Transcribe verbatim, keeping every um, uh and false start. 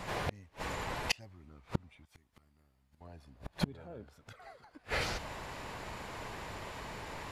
clever enough, wouldn't you think, by now, wise enough. We'd hope.